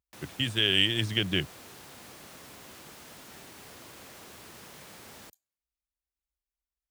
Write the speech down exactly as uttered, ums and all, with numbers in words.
But he's a he's a good dude.